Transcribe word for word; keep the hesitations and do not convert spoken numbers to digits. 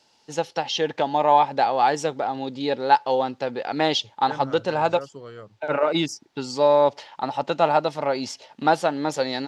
عايز أفتح شركة مرّة واحدة أو عايز أبقى مدير، لأ هو أنت ب ماشي أنا منها حطيت لأجزاء الهدف صغيرة. الرئيسي، بالضبط، أنا حطيتها الهدف الرئيسي، مثلًا، مثلًا يعني